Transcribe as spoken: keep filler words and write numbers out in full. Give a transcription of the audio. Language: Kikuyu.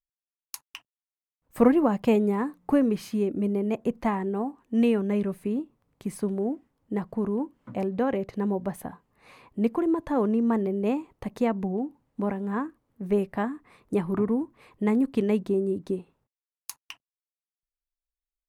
Bũrũri wa Kenya kwĩ mĩciĩ mĩnene ĩtano nĩyo Nairobi, Kisumu, Nakuru, Eldoret na Mombasa. Nĩ kũrĩ mataũni manene ta Kiambu, Murang'a, Thika, Nyahururu, Nanyuki na ingĩ nyingĩ.